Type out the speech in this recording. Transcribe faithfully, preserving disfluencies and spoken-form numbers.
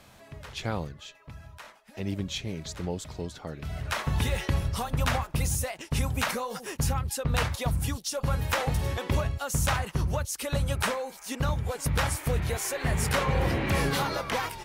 challenge, and even change the most closed-hearted. Yeah, on your mark, get set, here we go. Time to make your future unfold and put aside what's killing your growth. You know what's best for you, so let's go. Holla back.